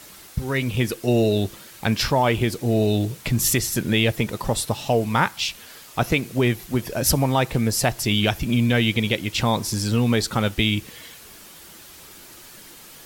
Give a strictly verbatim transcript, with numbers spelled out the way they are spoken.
bring his all and try his all consistently, I think, across the whole match. I think with, with someone like a Musetti, I think you know you're going to get your chances and almost kind of be